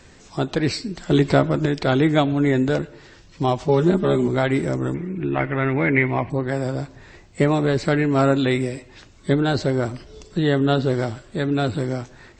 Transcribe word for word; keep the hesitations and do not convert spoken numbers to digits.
પાંત્રીસ ચાલીસ ચાલીસ ગામોની અંદર માફો છે, ગાડી આપણે લાકડાનું હોય ને એ માફો કહેતા હતા, એમાં બેસાડીને મહારાજ લઈ જાય. એમના સગા, પછી એમના સગા, એમના સગા,